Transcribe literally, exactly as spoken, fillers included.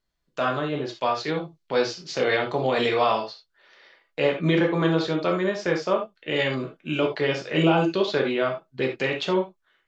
ventana y el espacio pues se vean como elevados. Eh, mi recomendación también es esa. Em, lo que es el alto sería de techo